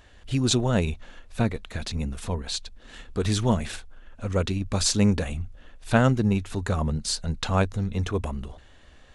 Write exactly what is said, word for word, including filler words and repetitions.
He was away, faggot-cutting in the forest, but his wife, a ruddy, bustling dame, found the needful garments and tied them into a bundle.